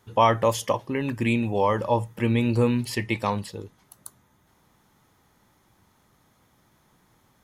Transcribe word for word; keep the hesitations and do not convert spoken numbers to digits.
It is part of the Stockland Green ward of Birmingham City Council.